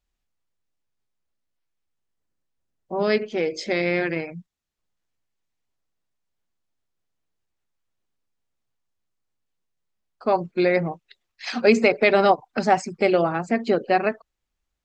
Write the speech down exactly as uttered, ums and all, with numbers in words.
Uy, qué chévere. Complejo. Oíste, pero no, o sea, si te lo vas a hacer, yo te recomiendo.